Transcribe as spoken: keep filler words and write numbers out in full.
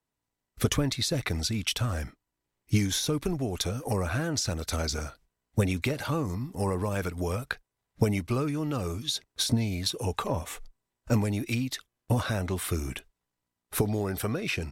For twenty seconds each time. Use soap and water or a hand sanitizer when you get home or arrive at work, when you blow your nose, sneeze or cough, and when you eat or handle food. For more information,